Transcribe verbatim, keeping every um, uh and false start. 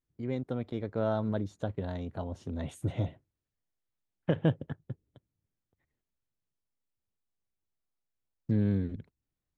イベントの計画はあんまりしたくないかもしれないですね。うん。